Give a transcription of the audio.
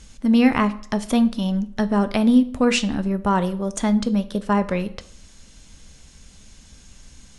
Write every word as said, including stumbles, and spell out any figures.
The mere act of thinking about any portion of your body will tend to make it vibrate.